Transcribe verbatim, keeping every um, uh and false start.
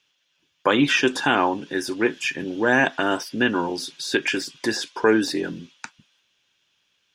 Baisha Town is rich in rare earth minerals such as dysprosium.